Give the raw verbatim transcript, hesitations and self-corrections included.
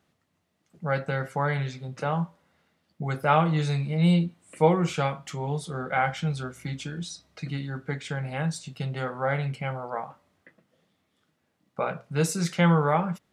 right there for you, and as you can tell, without using any Photoshop tools or actions or features to get your picture enhanced, you can do it right in Camera Raw. But this is Camera Raw.